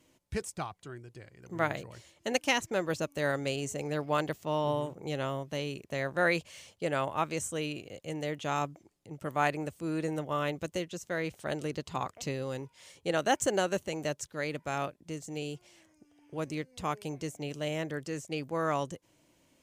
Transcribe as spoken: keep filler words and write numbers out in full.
pit stop during the day that we right. enjoy. And the cast members up there are amazing. They're wonderful. Mm-hmm. You know, they, they're very, you know, obviously in their job in providing the food and the wine, but they're just very friendly to talk to. And, you know, that's another thing that's great about Disney, whether you're talking Disneyland or Disney World.